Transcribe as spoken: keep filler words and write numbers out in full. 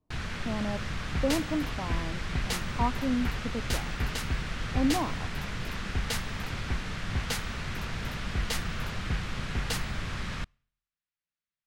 Planet, Phantom Clown, and Talking to the Dead. And now,